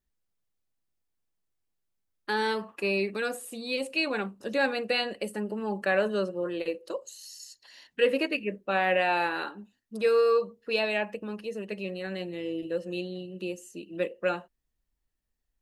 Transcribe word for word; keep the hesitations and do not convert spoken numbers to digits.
Ah, ok. Bueno, sí, es que, bueno, últimamente han- están como caros los boletos. Pero fíjate que para... Yo fui a ver Arctic Monkeys ahorita que vinieron en el dos mil diez, y- ver- perdón.